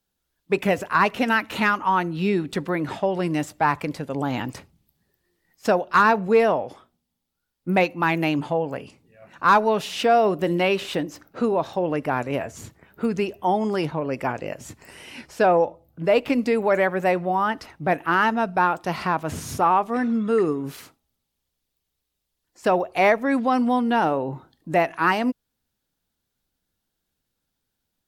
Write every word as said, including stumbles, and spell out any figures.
because I cannot count on you to bring holiness back into the land. So I will make my name holy. Yeah. I will show the nations who a holy God is, who the only holy God is. So they can do whatever they want, but I'm about to have a sovereign move so everyone will know that I am